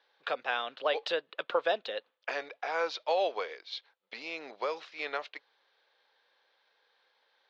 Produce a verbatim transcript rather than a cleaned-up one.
compound, like well, to prevent it. And as always, being wealthy enough to